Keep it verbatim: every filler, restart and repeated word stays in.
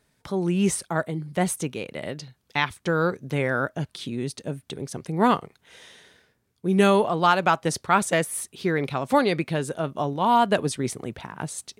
Police are investigated after they're accused of doing something wrong. We know a lot about this process here in California because of a law that was recently passed.